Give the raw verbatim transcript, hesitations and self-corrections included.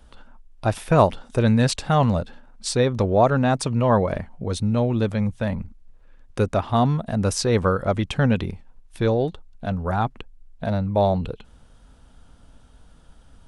I felt that in this townlet, save the water gnats of Norway, was no living thing, that the hum and the savor of eternity filled and wrapped and embalmed it.